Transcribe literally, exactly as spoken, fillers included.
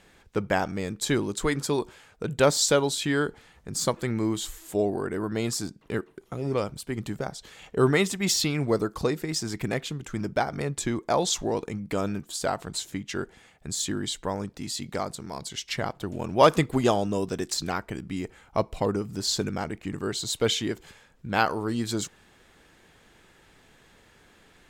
the Batman two. Let's wait until the dust settles here and something moves forward. It remains to, it, I'm speaking too fast. It remains to be seen whether Clayface is a connection between the Batman two, Elseworld, and Gunn Safran's feature and series sprawling D C Gods and Monsters Chapter one. Well, I think we all know that it's not going to be a part of the cinematic universe, especially if Matt Reeves is